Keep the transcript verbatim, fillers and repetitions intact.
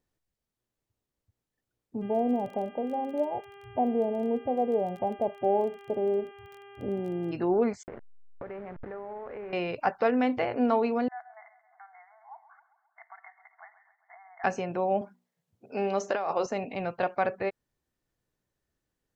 Bueno, acá en Colombia también hay mucha variedad en cuanto a postres y dulces. Por ejemplo, eh, actualmente no vivo en la, haciendo unos trabajos en, en otra parte